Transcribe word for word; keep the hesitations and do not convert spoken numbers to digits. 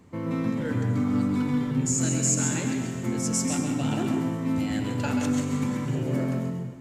Sunny side, this is spot on the bottom, and the top.